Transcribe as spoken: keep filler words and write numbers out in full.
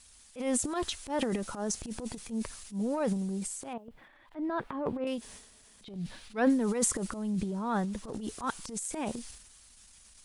It is much better to cause people to think more than we say, and not outrage and run the risk of going beyond what we ought to say.